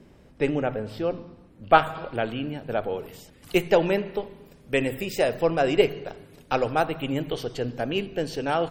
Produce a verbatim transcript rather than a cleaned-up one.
tengo una pensión bajo la línea de la pobreza. Este aumento beneficia de forma directa a los más de quinientos ochenta mil pensionados